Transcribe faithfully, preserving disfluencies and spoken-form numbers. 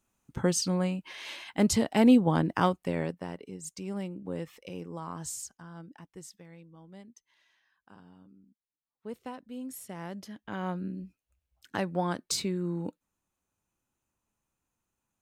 personally. And to anyone out there that is dealing with a loss um, at this very moment. Um, with that being said, um, I want to